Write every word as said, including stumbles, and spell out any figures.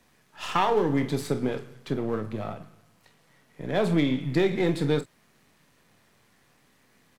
How are we to submit to the Word of God? And as we dig into this,